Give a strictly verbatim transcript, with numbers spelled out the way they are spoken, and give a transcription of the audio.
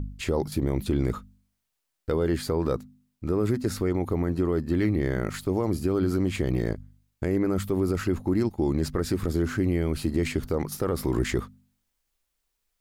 — чал Семен Тельных. «Товарищ солдат, доложите своему командиру отделения, что вам сделали замечание, а именно, что вы зашли в курилку, не спросив разрешения у сидящих там старослужащих».